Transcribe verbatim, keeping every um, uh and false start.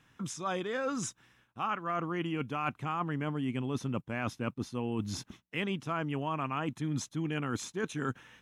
website is hot rod radio dot com. Remember, you can listen to past episodes anytime you want on iTunes, TuneIn, or Stitcher.